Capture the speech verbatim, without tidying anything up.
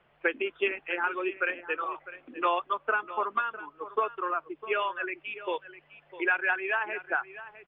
Fetiche es algo diferente, ¿no? Nos, nos transformamos nosotros, la afición, el equipo, y la realidad es esta.